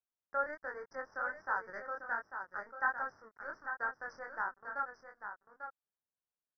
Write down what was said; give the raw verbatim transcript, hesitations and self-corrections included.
तरे तरेचे सण साजरे करतात आनी ताका सुट्यो सुद्दां तशे लागून